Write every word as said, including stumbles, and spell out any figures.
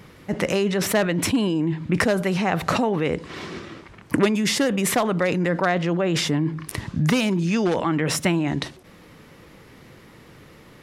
at the age of seventeen because they have COVID, when you should be celebrating their graduation, then you will understand.